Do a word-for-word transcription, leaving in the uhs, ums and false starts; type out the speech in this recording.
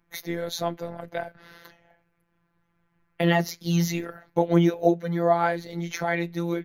or something like that. And that's easier. But when you open your eyes and you try to do it